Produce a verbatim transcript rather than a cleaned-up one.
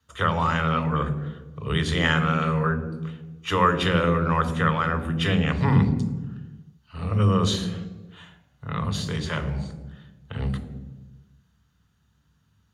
Carolina or Louisiana or Georgia or North Carolina or Virginia. Hmm. What do those, oh, those states have? And